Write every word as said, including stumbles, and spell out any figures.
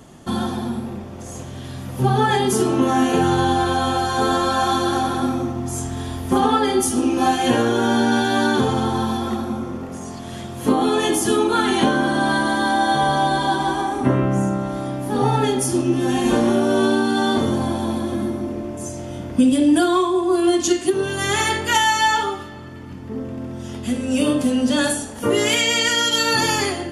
Fall into my arms, fall into my arms, fall into my arms, fall into my arms. When you know that you can let go, and you can just feel